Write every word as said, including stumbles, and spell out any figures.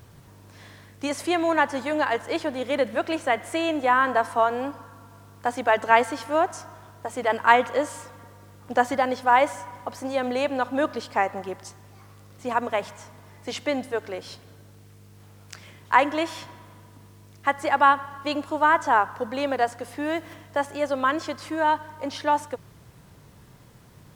Die ist vier Monate jünger als ich und die redet wirklich seit zehn Jahren davon, dass sie bald dreißig wird, dass sie dann alt ist und dass sie dann nicht weiß, ob es in ihrem Leben noch Möglichkeiten gibt. Sie haben recht, sie spinnt wirklich. Eigentlich hat sie aber wegen privater Probleme das Gefühl, dass ihr so manche Tür ins Schloss gebracht wird.